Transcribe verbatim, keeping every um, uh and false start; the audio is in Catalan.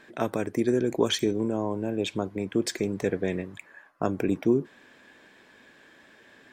A partir de l'equació d'una ona les magnituds que intervenen, amplitud